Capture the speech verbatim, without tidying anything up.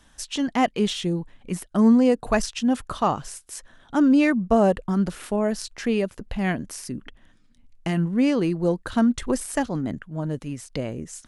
The question at issue is only a question of costs, a mere bud on the forest tree of the parent suit, and really will come to a settlement one of these days.